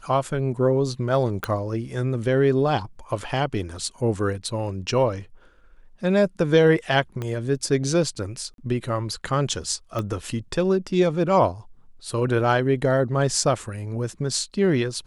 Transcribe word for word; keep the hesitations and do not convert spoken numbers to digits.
often grows melancholy in the very lap of happiness over its own joy, and at the very acme of its existence becomes conscious of the futility of it all, so did I regard my suffering with mysterious